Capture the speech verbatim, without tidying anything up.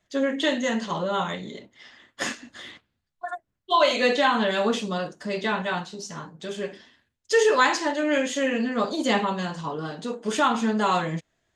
就是证件讨论而已。作为一个这样的人，为什么可以这样这样去想？就是就是完全就是是那种意见方面的讨论，就不上升到人。